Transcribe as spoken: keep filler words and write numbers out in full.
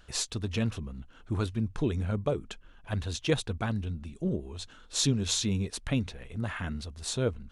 to the gentleman who has been pulling her boat, and has just abandoned the oars soon as seeing its painter in the hands of the servant.